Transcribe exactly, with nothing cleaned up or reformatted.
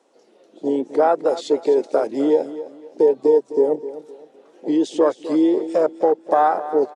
em cada secretaria, perder tempo. Isso aqui é poupar o